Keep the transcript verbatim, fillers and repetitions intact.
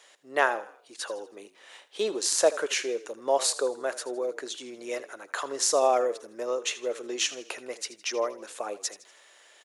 Now, he told me, he was secretary of the Moscow Metal Workers Union and a commissar of the Military Revolutionary Committee during the fighting.